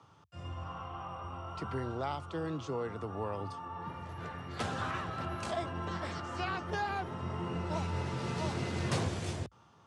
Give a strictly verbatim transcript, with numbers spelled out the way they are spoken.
to bring laughter and joy to the world. Hey, stop them!